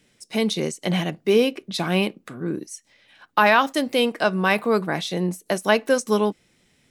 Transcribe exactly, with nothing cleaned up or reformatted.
pinches and had a big, giant bruise. I often think of microaggressions as like those little